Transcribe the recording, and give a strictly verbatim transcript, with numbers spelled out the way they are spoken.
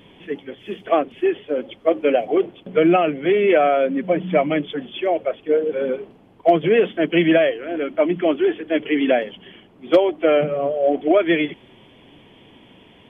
c'est que le six trente-six euh, du code de la route, de l'enlever euh, n'est pas nécessairement une solution parce que euh, conduire, c'est un privilège. Hein? Le permis de conduire, c'est un privilège. Nous autres, euh, on doit vérifier